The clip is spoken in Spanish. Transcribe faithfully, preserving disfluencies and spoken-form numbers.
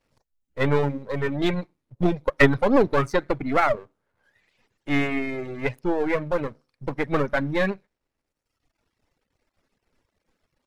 en, un, en, el, mismo, en el fondo un concierto privado. Y estuvo bien, bueno, porque bueno, también